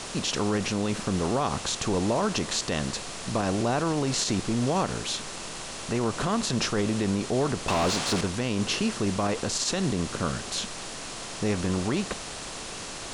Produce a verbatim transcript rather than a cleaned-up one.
reached originally from the rocks to a large extent by laterally seeping waters. They were concentrated in the ore deposits of the vein chiefly by ascending currents. They have been re